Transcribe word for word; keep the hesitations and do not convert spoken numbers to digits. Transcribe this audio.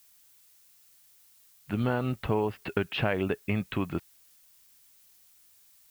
The man tossed a child into the